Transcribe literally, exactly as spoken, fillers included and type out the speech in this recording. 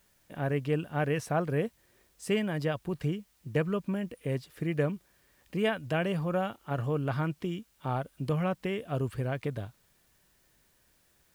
ᱟᱨᱮᱜᱮᱞ ᱟᱨᱮ ᱥᱟᱞᱨᱮ ᱥᱮᱱ ᱟᱡᱟᱜ ᱯᱩᱛᱷᱤ ᱰᱮᱵᱷᱮᱞᱚᱯᱢᱮᱱᱴ ᱮᱡ ᱯᱷᱨᱤᱰᱚᱢ ᱨᱮᱭᱟᱜ ᱫᱟᱲᱮ ᱦᱚᱨᱟ ᱟᱨᱦᱚᱸ ᱞᱟᱦᱟᱱᱛᱤ ᱟᱨ ᱫᱚᱦᱲᱟᱛᱮ ᱟᱹᱨᱩᱯᱷᱮᱨᱟ ᱠᱮᱫᱟ ᱾